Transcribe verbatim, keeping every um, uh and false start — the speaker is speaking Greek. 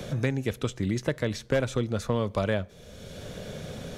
Μπαίνει και αυτό στη λίστα. Καλησπέρα σε όλη την ασφάλεια παρέα